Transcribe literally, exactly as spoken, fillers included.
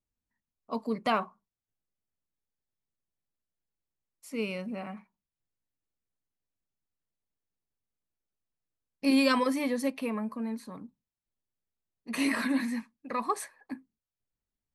ocultado. Sí, o sea. Y digamos si ellos se queman con el sol. ¿Qué color son? ¿Rojos?